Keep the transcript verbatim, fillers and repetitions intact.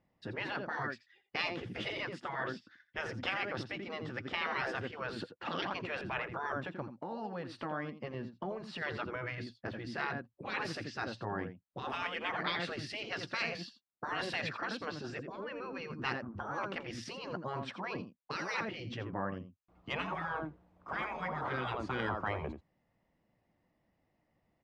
So amusement parks and convenience stores. His gimmick of speaking into the camera as if he was talking to his buddy Vern took him all the way to starring in his own series of movies. As we said, quite a success story. Although you never actually see his face, Ernest Saves Christmas is the only movie that Vern can be seen on screen. R I P Jim Varney. You know, Vern, Kramer, we were good on Fire Kramer.